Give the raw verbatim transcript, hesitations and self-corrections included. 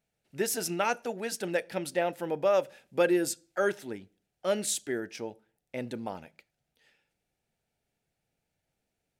This is not the wisdom that comes down from above, but is earthly, unspiritual, and demonic.